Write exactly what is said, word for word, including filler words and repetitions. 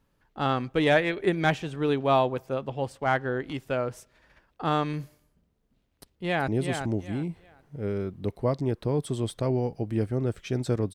Um, but yeah, it, it meshes really well with the, the whole Swagger ethos. Um, yeah, Jezus yeah, mówi yeah, yeah. dokładnie to, co zostało objawione w Księdze Rodzaju.